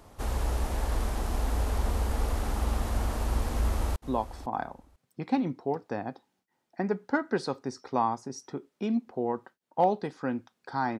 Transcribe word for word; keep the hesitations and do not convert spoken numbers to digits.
Log file. You can import that, and the purpose of this class is to import all different kinds